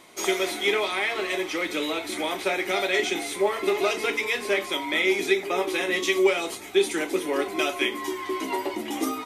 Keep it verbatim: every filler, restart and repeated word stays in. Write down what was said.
To Mosquito Island and enjoy deluxe swampside accommodations, swarms of blood-sucking insects, amazing bumps, and itching welts. This trip was worth nothing.